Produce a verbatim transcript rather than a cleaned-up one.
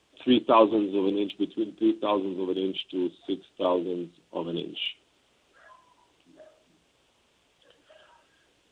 three thousandths of an inch, between three thousandths of an inch to six thousandths of an inch.